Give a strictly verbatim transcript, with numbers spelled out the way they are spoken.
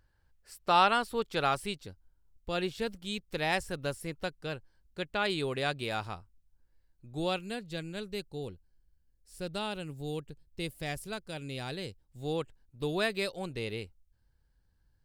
सतारां सौ चरासी च, परिशद् गी त्रै सदस्यें तक्कर घटाई ओड़ेआ गेआ हा; गवर्नर-जनरल दे कोल सधारण वोट ते फैसला करने आह्‌ले वोट दोऐ गै होंदे रेह्।